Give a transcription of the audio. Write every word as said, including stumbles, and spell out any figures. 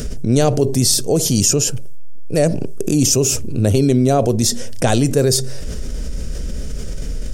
μια από τις, όχι ίσως, ναι, ίσως να είναι μια από τις καλύτερες